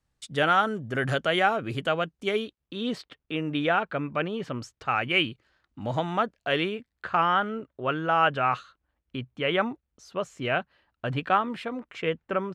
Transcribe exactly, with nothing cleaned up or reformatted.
जनान् दृढतया विहितवत्यै ईस्ट् इण्डियाकम्पनीसंस्थायै मुहम्मद् अली खान्वल्लाजाह् इत्ययं स्वस्य अधिकांशं क्षेत्रं